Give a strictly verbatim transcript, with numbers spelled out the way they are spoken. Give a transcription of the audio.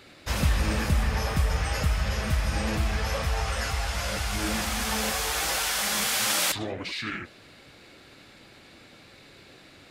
Draw machine.